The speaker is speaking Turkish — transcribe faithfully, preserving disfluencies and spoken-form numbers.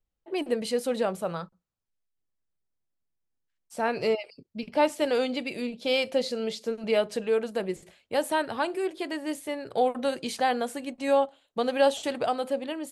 Miydin? Bir şey soracağım sana. Sen e, birkaç sene önce bir ülkeye taşınmıştın diye hatırlıyoruz da biz. Ya sen hangi ülkedesin? Orada işler nasıl gidiyor? Bana biraz şöyle bir anlatabilir misin?